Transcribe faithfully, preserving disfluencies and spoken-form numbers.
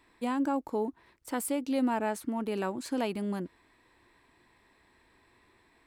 या गावखौ सासे ग्लेमारास मडेलआव सोलायदोंमोन।